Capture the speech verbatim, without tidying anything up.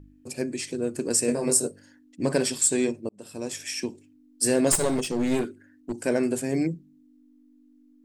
ما تحبش كده تبقى سايبها مثلا مكنة شخصية ما تدخلهاش في الشغل، زي مثلا مشاوير والكلام ده، فاهمني؟